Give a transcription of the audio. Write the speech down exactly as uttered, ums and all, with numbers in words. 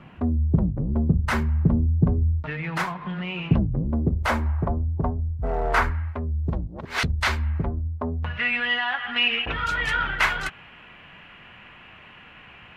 Do you want me? Do you love me?